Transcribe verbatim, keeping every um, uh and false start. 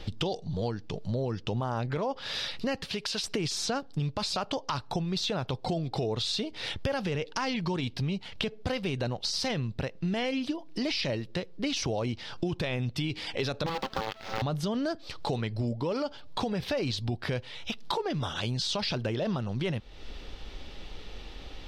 molto molto magro. Netflix stessa in passato ha commissionato concorsi per avere algoritmi che prevedano sempre meglio le scelte dei suoi utenti, esattamente Amazon, come Google, come Facebook. E come mai in Social Dilemma non viene